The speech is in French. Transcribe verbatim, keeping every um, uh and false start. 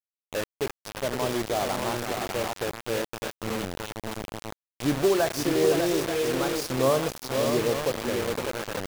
est extrêmement légal. Du beau l'accélérer au maximum, il reporte